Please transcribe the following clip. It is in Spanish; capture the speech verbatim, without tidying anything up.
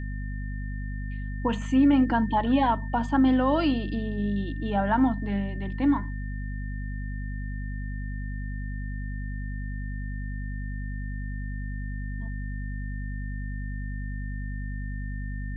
Pues sí, me encantaría. Pásamelo y, y- y hablamos de- del tema.